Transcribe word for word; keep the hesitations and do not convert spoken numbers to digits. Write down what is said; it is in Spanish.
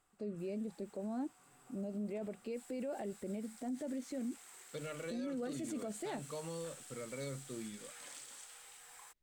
estoy bien, yo estoy cómoda, no tendría por qué, pero al tener tanta presión, pero alrededor uno igual tuyo, se psicosea. Cómodo, pero alrededor tuyo.